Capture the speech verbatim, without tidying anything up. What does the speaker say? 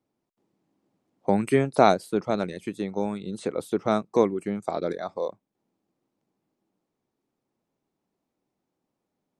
红军在四川的连续进攻引起了四川各路军阀的联合。